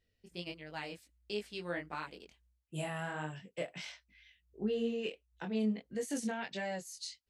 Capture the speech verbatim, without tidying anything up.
thing in your life if you were embodied? Yeah. It, we, I mean, this is not just